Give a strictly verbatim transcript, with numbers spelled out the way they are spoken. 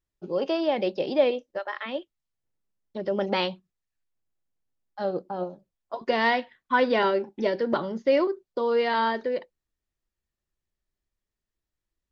Gửi cái ờ, địa chỉ đi rồi bà ấy, rồi tụi mình bàn. Ừ, ừ, ok. Thôi giờ giờ tôi bận xíu, tôi ờ, tôi